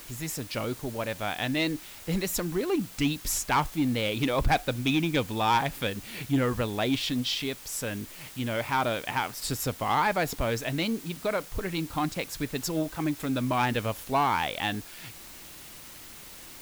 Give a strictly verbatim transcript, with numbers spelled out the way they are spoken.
is this a joke or whatever? And then, then there's some really deep stuff in there, you know, about the meaning of life and, you know, relationships and, you know, how to how to survive, I suppose. And then you've got to put it in context with it's all coming from the mind of a fly. And